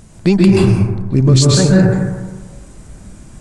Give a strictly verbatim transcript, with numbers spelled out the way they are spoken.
Thinking, we must think.